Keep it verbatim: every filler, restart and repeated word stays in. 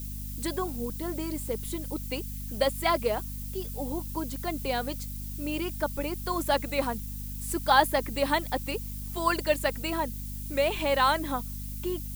ਜਦੋਂ ਹੋਟਲ ਦੇ ਰਿਸੈਪਸ਼ਨ ਉੱਤੇ ਦੱਸਿਆ ਗਿਆ ਕੀ ਉਹ ਕੁੱਝ ਘੰਟਿਆਂ ਵਿੱਚ ਮੇਰੇ ਕੱਪੜੇ ਧੋ ਸਕਦੇ ਹਨ, ਸੁਕਾ ਸਕਦੇ ਹਨ ਅਤੇ ਫੋਲਡ ਕਰ ਸਕਦੇ ਹਨ। ਮੈਂ ਹੈਰਾਨ ਹਾਂ ਕੀ